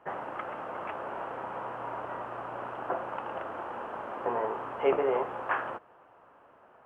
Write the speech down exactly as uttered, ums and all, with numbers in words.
And then tape it in.